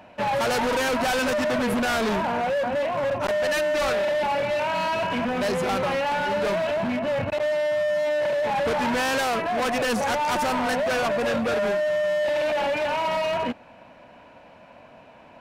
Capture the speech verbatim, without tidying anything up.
xale bu réew jàll na ci demi-finale yi ak beneen dool ndeysaan ñoom Petit Mela moo ci des ak Assane lañ koy wax beneen mbër bi